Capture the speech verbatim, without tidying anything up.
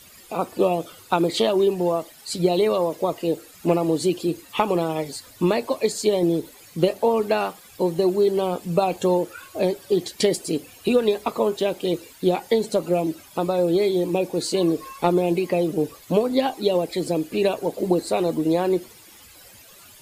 akiwa ameshare wimbo wa Sijalewa wa kwake mwanamuziki Harmonize. Michael Essien, the order of the winner battle uh, it tested. Hiyo ni account yake ya Instagram ambayo yeye Michael Essien ameandika hivyo. Moja ya wacheza mpira wakubwa sana duniani